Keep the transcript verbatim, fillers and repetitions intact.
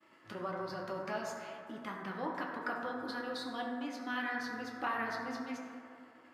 trobar-vos a totes i tant de bo que a poc a poc us aneu sumant més mares, més pares, més més...